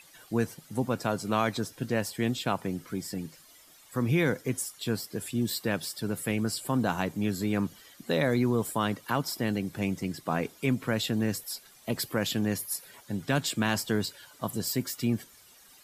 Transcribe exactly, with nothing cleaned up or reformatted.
with Wuppertal's largest pedestrian shopping precinct. From here, it's just a few steps to the famous Von der Heydt Museum. There you will find outstanding paintings by Impressionists, Expressionists, and Dutch masters of the sixteenth